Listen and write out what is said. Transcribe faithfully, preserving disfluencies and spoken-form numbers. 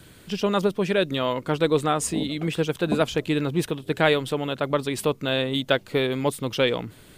Życzą nas bezpośrednio, każdego z nas i myślę, że wtedy zawsze, kiedy nas blisko dotykają, są one tak bardzo istotne i tak mocno grzeją.